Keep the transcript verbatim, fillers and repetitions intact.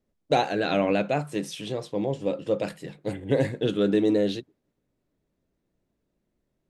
Bah, là, alors l'appart, c'est le sujet en ce moment, je dois, je dois partir. Je dois déménager.